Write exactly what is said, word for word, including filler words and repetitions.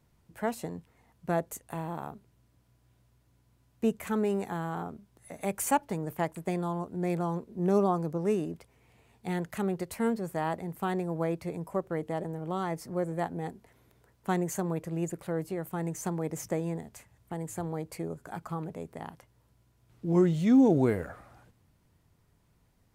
Prussian, but uh, becoming, uh, accepting the fact that they no, they long, no longer believed, and coming to terms with that and finding a way to incorporate that in their lives, whether that meant finding some way to leave the clergy or finding some way to stay in it, finding some way to accommodate that. Were you aware